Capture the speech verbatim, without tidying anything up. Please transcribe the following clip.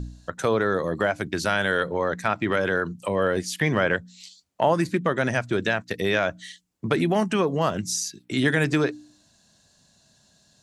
or coder or a graphic designer or a copywriter or a screenwriter. All these people are going to have to adapt to A I, but you won't do it once. You're going to do it